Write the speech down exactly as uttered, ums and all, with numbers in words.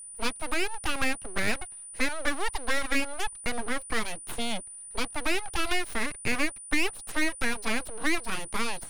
मतदान केलाक बाद हम बहुत गौरवान्वित अनुभव करैत छी। मतदान केला सँ अहाँक पाँच छओ टा जाँच भऽ जाइत अछि।